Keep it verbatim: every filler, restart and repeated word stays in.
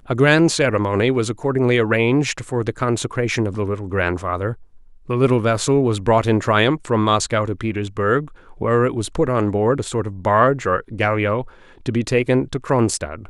A grand ceremony was accordingly arranged for the consecration of the little grandfather. The little vessel was brought in triumph from Moscow to Petersburg, where it was put on board a sort of barge or gallio to be taken to Kronstadt.